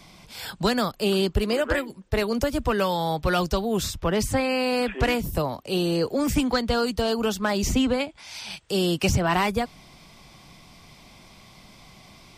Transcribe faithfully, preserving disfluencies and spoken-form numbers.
Bueno, eh, primero pre- pregúntolle polo, polo autobús, por ese sí. prezo, eh, un cincuenta e oito euros máis I V E, eh, que se baralla